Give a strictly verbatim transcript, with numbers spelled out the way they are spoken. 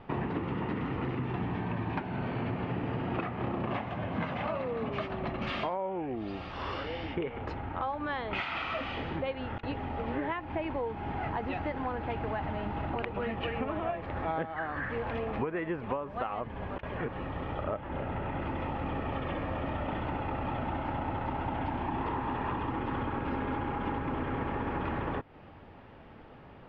Oh, shit. Oh, man. Baby, you, you have tables. I just yeah. didn't want to take away. I mean, what, what, what, what do you want? Uh, do you, I mean, would they just buzz stop? uh,